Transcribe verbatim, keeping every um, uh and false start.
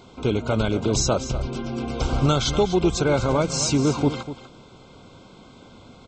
тэлеканале Белсат. На што будуць рэагаваць сілы хутка?